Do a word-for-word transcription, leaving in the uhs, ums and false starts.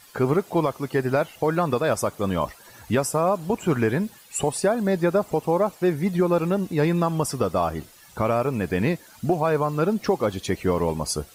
Kıvrık kulaklı kediler Hollanda'da yasaklanıyor. Yasağa bu türlerin sosyal medyada fotoğraf ve videolarının yayınlanması da dahil. Kararın nedeni bu hayvanların çok acı çekiyor olması.